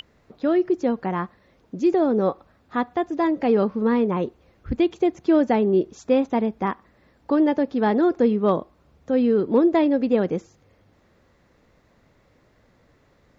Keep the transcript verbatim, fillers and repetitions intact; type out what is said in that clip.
教育庁から児童の発達段階を踏まえない不適切教材に指定されたこんな時はノーと言おうという問題のビデオです。